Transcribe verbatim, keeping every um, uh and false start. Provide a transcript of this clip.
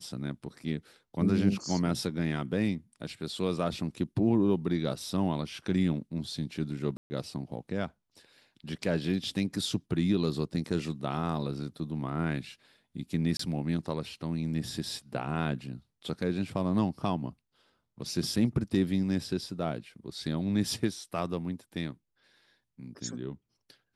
né? Porque quando a gente Isso. começa a ganhar bem, as pessoas acham que por obrigação, elas criam um sentido de obrigação qualquer, de que a gente tem que supri-las ou tem que ajudá-las e tudo mais, e que nesse momento elas estão em necessidade. Só que aí a gente fala, não, calma, você sempre teve em necessidade, você é um necessitado há muito tempo, entendeu?